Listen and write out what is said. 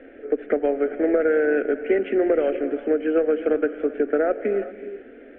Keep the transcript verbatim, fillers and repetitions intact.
podstawowych. Numer pięć i numer osiem to jest Młodzieżowy Ośrodek Socjoterapii.